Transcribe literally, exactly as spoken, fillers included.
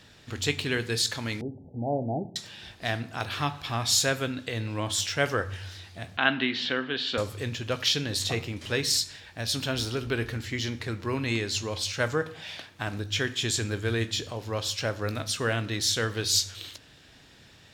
In particular, this coming week, tomorrow night, um, at half past seven in Rostrevor. Uh, Andy's service of introduction is taking place. Uh, sometimes there's a little bit of confusion. Kilbrony is Rostrevor, and the church is in the village of Rostrevor, and that's where Andy's service